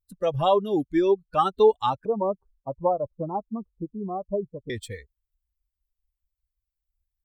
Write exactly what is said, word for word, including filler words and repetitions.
ગુપ્ત પ્રભાવનો ઉપયોગ કાં તો આક્રમક અથવા રક્ષણાત્મક સ્થિતિમાં થઈ શકે છે.